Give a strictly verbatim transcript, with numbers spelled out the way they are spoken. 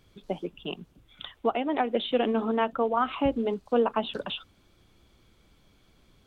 المستهلكين. وأيضا أريد أشير أن هناك واحد من كل عشر أشخاص